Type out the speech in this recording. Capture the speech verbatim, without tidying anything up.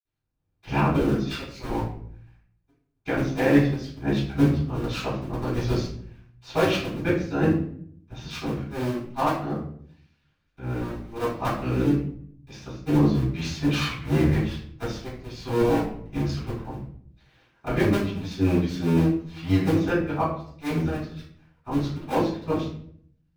Klar, wenn man sich jetzt so ganz ehrlich ist, vielleicht könnte man das schaffen, aber dieses zwei Stunden weg sein, das ist schon für den Partner äh, oder Partnerin, ist das immer so ein bisschen schwierig, das wirklich so hinzubekommen. Aber wir haben wirklich ein bisschen, ein bisschen viel Zeit gehabt, gegenseitig, haben uns gut ausgetauscht.